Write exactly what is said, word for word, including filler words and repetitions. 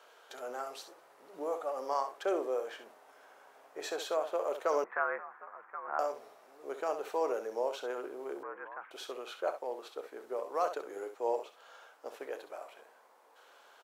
to announce work on a Mark two version. He says, so I thought I'd come and tell you. Um, we can't afford it anymore, so we, we'll just have to sort of scrap all the stuff you've got, write up your reports and forget about it.